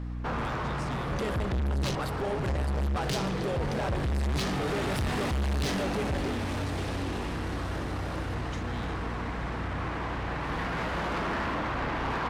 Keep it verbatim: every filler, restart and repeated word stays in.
Defendimos más pobres, nos pagando claves, no debes ser, no debes.